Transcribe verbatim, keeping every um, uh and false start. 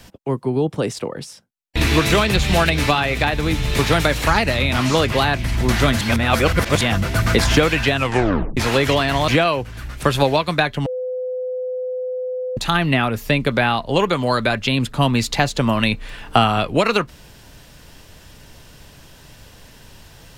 or Google Play stores. We're joined this morning by a guy that we were joined by Friday, and I'm really glad we're joined again. It's Joe diGenevo. He's a legal analyst. Joe, first of all, welcome back to time now to think about a little bit more about James Comey's testimony. Uh, what other